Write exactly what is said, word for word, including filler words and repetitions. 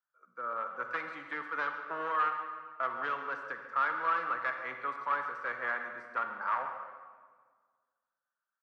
the the things you do for them, or a realistic timeline. Like I hate those clients that say, "Hey, I need this done now."